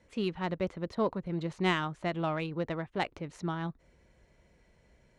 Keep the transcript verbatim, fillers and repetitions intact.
"Steve had a bit of a talk with him just now," said Laurie with a reflective smile.